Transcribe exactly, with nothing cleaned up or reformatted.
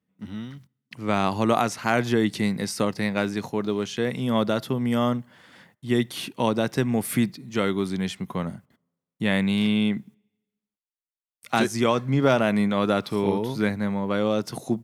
و حالا از هر جایی که این استارت این قضیه خورده باشه این عادت رو میان یک عادت مفید جایگزینش میکنن، یعنی از یاد میبرن این عادت رو تو ذهن ما و عادت خوب